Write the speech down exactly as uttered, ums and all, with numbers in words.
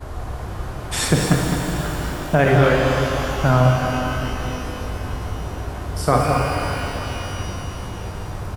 ايوه ايوه. اه. صح.